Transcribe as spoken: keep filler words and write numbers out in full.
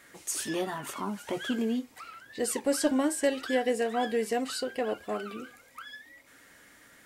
Tu filais dans le front. C'était qui, lui? Je sais pas, sûrement celle qui a réservé en deuxième. Je suis sûre qu'elle va prendre lui.